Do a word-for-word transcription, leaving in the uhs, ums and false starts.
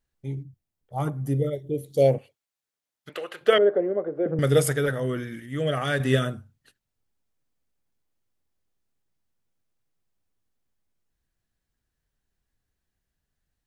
إمم. تعدّي بقى تفطر. أنت كنت بتعمل إيه؟ كان يومك إزاي في المدرسة كده أو اليوم العادي يعني؟